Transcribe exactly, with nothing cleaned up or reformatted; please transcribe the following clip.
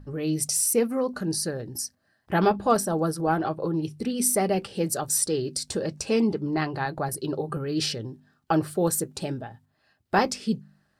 raised several concerns. Ramaphosa was one of only three SADC heads of state to attend Mnangagwa's inauguration on the fourth of September, but he